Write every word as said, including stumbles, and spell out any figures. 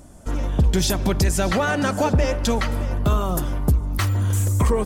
Tushapoteza wana kwa beto uh.